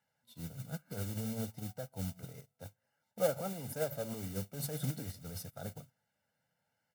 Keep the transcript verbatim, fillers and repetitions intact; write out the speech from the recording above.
Ma un'utilità completa. Allora, quando iniziai a farlo io, pensai subito che si dovesse fare qua.